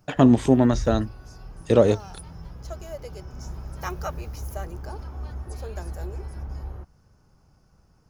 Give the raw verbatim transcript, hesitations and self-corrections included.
اللحمة المفرومة مثلًا، إيه 아 رأيك؟ 저게 되게 땅값이 비싸니까 우선 당장은.